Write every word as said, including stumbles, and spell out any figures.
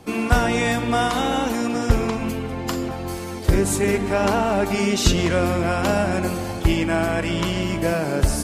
나의 마음은 되새가기 싫어하는 이날이 갔어.